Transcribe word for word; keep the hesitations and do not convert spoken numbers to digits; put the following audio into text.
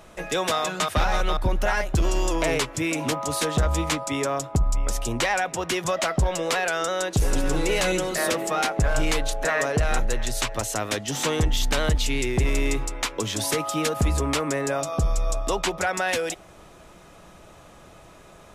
Deu mal, fala no contrato. Ei, Pi, no pulso eu já vivi pior, mas quem dera poder voltar como era antes. Dormia no sofá, ria de trabalhar, nada disso passava de um sonho distante. Hoje eu sei que eu fiz o meu melhor, louco pra maioria.